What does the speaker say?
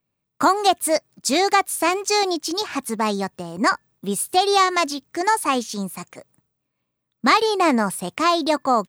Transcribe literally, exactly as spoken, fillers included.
今月じゅうがつさんじゅうにちに発売予定のウィステリアマジックの最新作、マリナの世界旅行記